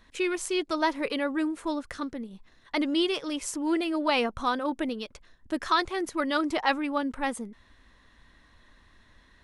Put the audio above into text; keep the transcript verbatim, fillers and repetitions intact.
She received the letter in a room full of company, and immediately swooning away upon opening it, the contents were known to everyone present.